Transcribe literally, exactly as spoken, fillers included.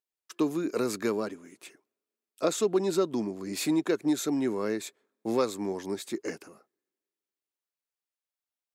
что вы разговариваете, особо не задумываясь и никак не сомневаясь в возможности этого.